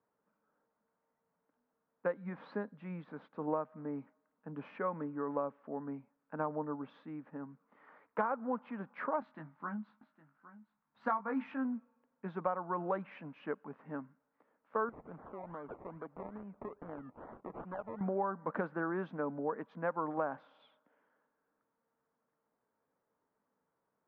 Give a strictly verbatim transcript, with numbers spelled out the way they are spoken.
that you've sent Jesus to love me and to show me your love for me, and I want to receive Him. God wants you to trust Him, friends. Salvation is about a relationship with Him. First and foremost, from beginning to end, it's never more because there is no more. It's never less.